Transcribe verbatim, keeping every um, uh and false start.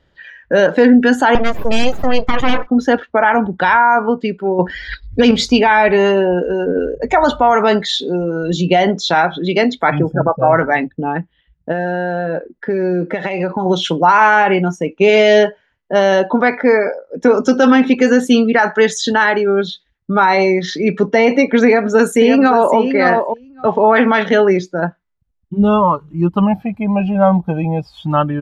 Uh, fez-me pensar imenso nisso, então já comecei a preparar um bocado, tipo, a investigar uh, uh, aquelas powerbanks uh, gigantes, sabes? Gigantes para aquilo que é uma powerbank, não é? Uh, que carrega com luz solar e não sei o quê. Uh, como é que tu, tu também ficas assim virado para estes cenários mais hipotéticos, digamos assim, digamos ou, assim ou, ou, ou, ou és mais realista? Não, eu também fico a imaginar um bocadinho esses cenários